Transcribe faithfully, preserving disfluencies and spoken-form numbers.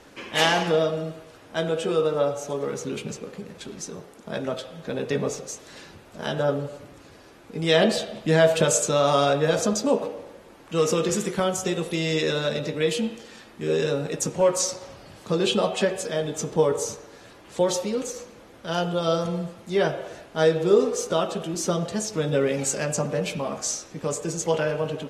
And um, I'm not sure whether solver resolution is working actually, so I'm not going to demo this. And um, in the end, you have just uh, you have some smoke. So this is the current state of the uh, integration. You, uh, it supports collision objects and it supports force fields. And um, yeah, I will start to do some test renderings and some benchmarks, because this is what I wanted to